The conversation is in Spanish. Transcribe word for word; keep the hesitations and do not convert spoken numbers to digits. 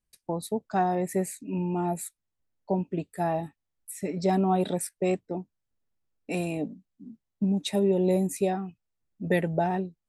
esposo cada vez es más complicada. Se- ya no hay respeto, eh, mucha violencia verbal,